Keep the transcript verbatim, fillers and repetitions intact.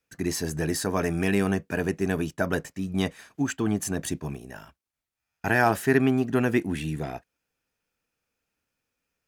kdy se zde lisovaly miliony pervitinových tablet týdně, už to nic nepřipomíná. Areál firmy nikdo nevyužívá.